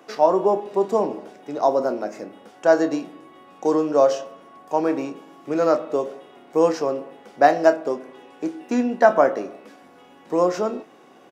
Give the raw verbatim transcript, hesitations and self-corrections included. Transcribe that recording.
সর্বপ্রথম তিনি অবদান রাখেন। ট্র্যাজেডি, করুণ রস, কমেডি, মিলনাত্মক, প্রহসন, ব্যঙ্গাত্মক এই তিনটা পার্টে প্রহসন